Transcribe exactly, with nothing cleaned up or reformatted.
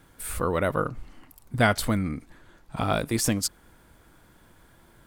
or whatever, that's when uh, these things